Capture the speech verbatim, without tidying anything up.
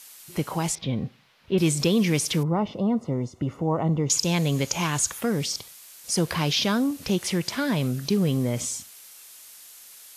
the question. It is dangerous to rush answers before understanding the task first, so Kaisheng takes her time doing this.